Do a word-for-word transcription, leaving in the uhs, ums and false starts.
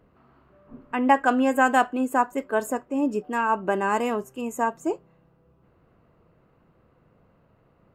अंडा कम या ज़्यादा अपने हिसाब से कर सकते हैं, जितना आप बना रहे हैं उसके हिसाब से।